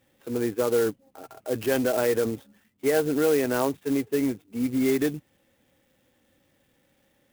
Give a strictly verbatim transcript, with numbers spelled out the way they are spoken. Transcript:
some of these other uh, agenda items. He hasn't really announced anything that's deviated